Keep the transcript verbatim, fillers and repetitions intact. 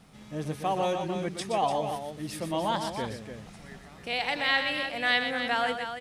There's the fellow number twelve. He's from Alaska. Okay, I'm Abby, and I'm from Valley.